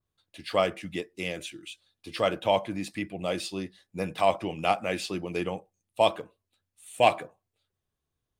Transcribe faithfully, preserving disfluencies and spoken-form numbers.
to try to get answers, to try to talk to these people nicely, and then talk to them not nicely when they don't. Fuck them. Fuck them.